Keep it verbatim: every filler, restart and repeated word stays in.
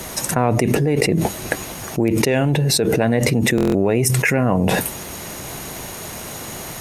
are depleted. We turned the planet into waste ground.